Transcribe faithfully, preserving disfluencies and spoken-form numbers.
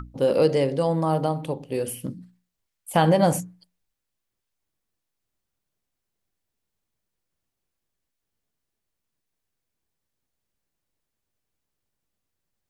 ödevde onlardan topluyorsun. Sende nasıl?